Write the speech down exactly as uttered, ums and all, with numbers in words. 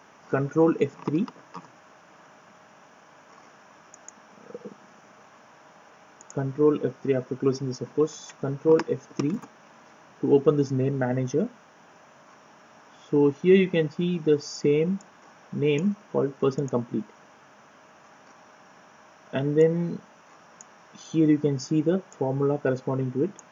control F three, control F three after closing this, of course, control F three to open this name manager. So here you can see the same name called person complete, and then here you can see the formula corresponding to it.